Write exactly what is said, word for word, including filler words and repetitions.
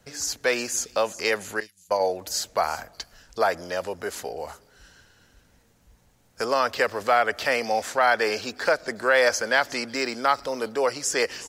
space of every bald spot like never before. The lawn care provider came on Friday and he cut the grass, and after he did, he knocked on the door. He said,